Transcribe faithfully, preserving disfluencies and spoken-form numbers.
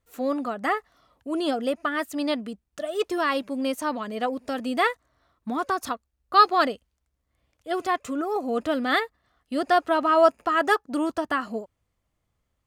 Phone गर्दा उनीहरूले पाँच मिनेटभित्रै त्यो आइपुग्नेछ भनेर उत्तर दिँदा म त छक्क परेँ। एउटा ठुलो होटलमा यो त प्रभावोत्पादक द्रुतता हो!